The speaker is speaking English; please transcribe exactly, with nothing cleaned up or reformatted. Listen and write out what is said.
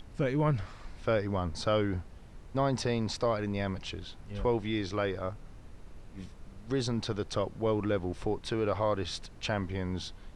thirty-one. thirty-one. So nineteen, started in the amateurs. Yeah. twelve years later, you've risen to the top, world level, fought two of the hardest champions